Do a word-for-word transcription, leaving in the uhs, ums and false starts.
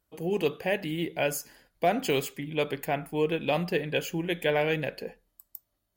Bruder Paddy als Banjospieler bekannt wurde, lernte in der Schule Klarinette.